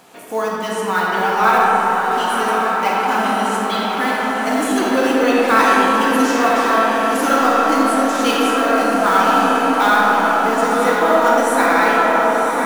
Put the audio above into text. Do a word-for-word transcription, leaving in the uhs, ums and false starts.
for this line. There are a lot of pieces that come in this snake print, and this is a really great cotton. It keeps the structure. It's sort of a pencil shape skirt design. Um, there's a zipper on the side.